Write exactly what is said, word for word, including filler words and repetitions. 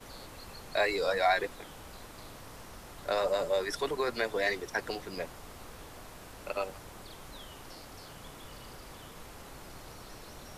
ايوه ايوه عارفها. اه اه اه بيدخلوا جوه دماغه يعني بيتحكموا في دماغه. اه